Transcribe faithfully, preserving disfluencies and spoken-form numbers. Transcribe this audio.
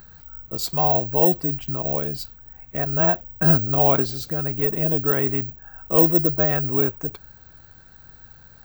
a small voltage noise, and that noise is going to get integrated over the bandwidth.